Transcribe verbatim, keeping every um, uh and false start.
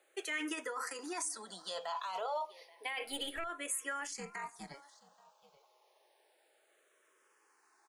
جنگ داخلی سوریه و عراق درگیری‌ها بسیار شدت گرفت.